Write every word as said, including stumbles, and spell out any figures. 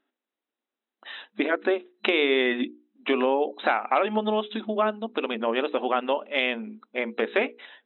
Fíjate que yo lo, o sea, ahora mismo no lo estoy jugando, pero mi novia lo está jugando en, en P C,